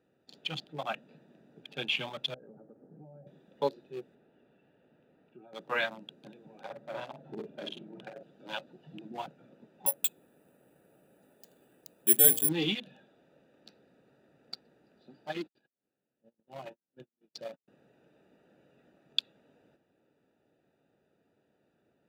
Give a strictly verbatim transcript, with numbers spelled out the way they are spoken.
just like the potentiometer, it will have a positive, it will have a ground, and it will have an output, actually will have an output from the wiper of the pot. You're going to need some eight or nine millimeter